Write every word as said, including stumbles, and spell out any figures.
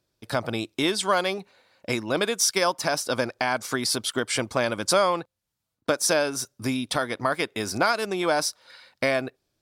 The company is running a limited-scale test of an ad-free subscription plan of its own, but says the target market is not in the U S, and